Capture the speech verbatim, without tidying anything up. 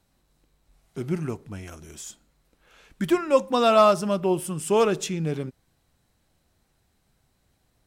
Öbür lokmayı alıyorsun. Bütün lokmalar ağzıma dolsun sonra çiğnerim